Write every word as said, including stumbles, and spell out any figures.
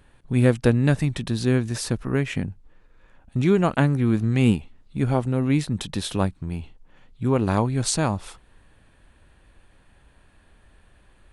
We have done nothing to deserve this separation. And you are not angry with me. You have no reason to dislike me. You allow yourself.